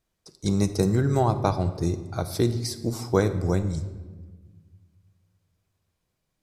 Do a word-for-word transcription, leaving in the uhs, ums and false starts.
Il n'était nullement apparenté à Félix Houphouët-Boigny.